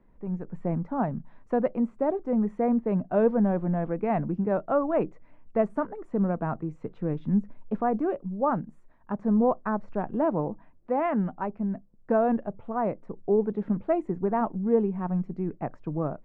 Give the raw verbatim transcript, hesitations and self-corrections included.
things at the same time. So that instead of doing the same thing over and over and over again, we can go, oh, wait, there's something similar about these situations. If I do it once at a more abstract level, then I can go and apply it to all the different places without really having to do extra work.